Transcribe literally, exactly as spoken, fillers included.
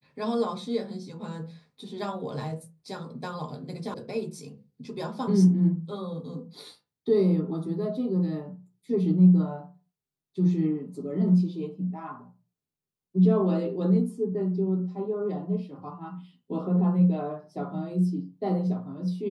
然后老师也很喜欢，就是让我来这样当老那个这样的背景，就比较放心。嗯嗯。嗯嗯。对，我觉得这个的确实那个就是责任其实也挺大的。你知道我我那次的就他幼儿园的时候哈，我和他那个小朋友一起带那小朋友去，